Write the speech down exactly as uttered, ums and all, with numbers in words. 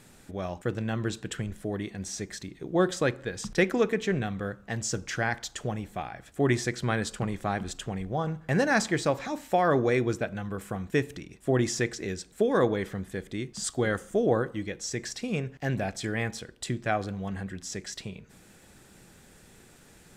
well for the numbers between forty and sixty. It works like this. Take a look at your number and subtract twenty-five. forty-six minus twenty-five is twenty-one. And then ask yourself, how far away was that number from fifty? forty-six is four away from fifty. Square four, you get sixteen, and that's your answer, two thousand one hundred sixteen.